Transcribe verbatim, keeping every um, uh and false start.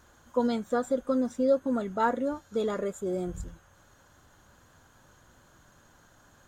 Comenzó a ser conocido como el barrio de La Residencia.